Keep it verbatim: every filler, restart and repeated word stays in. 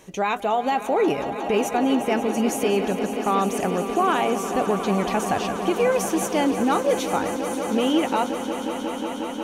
draft all of that for you based on the examples you saved of the prompts and replies that worked in your test session. Give your assistant knowledge files made up